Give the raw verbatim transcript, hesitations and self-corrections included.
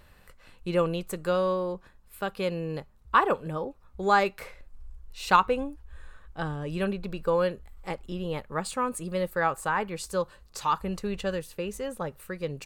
You don't need to go fucking, I don't know, like shopping. Uh, you don't need to be going at eating at restaurants. Even if you're outside, you're still talking to each other's faces like freaking